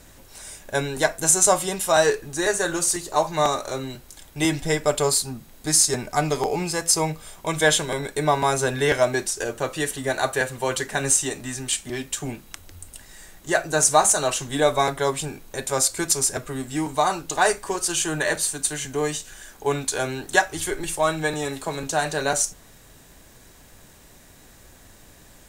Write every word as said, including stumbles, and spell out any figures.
Ähm, ja, das ist auf jeden Fall sehr, sehr lustig, auch mal ähm, neben Paper-Toast ein bisschen andere Umsetzung, und wer schon immer mal seinen Lehrer mit äh, Papierfliegern abwerfen wollte, kann es hier in diesem Spiel tun. Ja, das war's dann auch schon wieder, war glaube ich ein etwas kürzeres App-Review, waren drei kurze schöne Apps für zwischendurch, und ähm, ja, ich würde mich freuen, wenn ihr einen Kommentar hinterlasst.